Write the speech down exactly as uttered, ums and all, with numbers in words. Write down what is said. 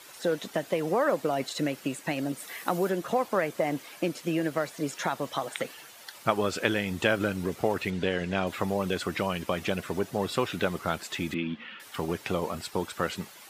that they were obliged to make these payments and would incorporate them into the university's travel policy. That was Elaine Devlin reporting there. Now, for more on this, we're joined by Jennifer Whitmore, Social Democrats T D for Wicklow and spokesperson